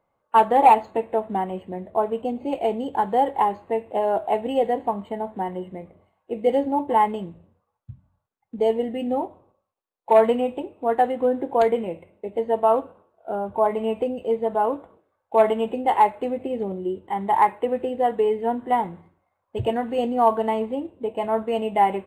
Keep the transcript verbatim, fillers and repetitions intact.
other aspect of management, or we can say any other aspect, uh, every other function of management. If there is no planning, there will be no coordinating. What are we going to coordinate? It is about uh, coordinating is about coordinating the activities only, and the activities are based on plans. There cannot be any organizing, there cannot be any directing.